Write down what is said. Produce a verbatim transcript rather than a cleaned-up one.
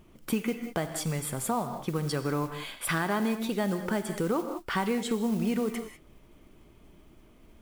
디귿 받침을 써서 기본적으로 사람의 키가 높아지도록 발을 조금 위로 드